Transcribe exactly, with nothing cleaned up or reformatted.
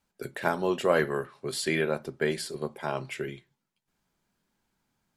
The camel-driver was seated at the base of a palm tree.